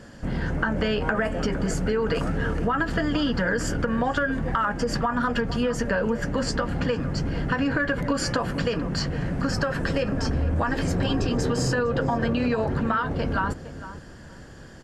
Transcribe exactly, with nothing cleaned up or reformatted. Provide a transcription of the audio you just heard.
And they erected this building. One of the leaders, the modern artist one hundred years ago, was Gustav Klimt. Have you heard of Gustav Klimt? Gustav Klimt, one of his paintings was sold on the New York market last